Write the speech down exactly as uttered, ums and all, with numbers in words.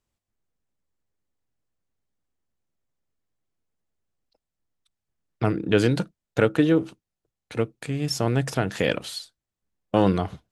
Am, Yo siento, creo que yo, creo que son extranjeros. Oh, no.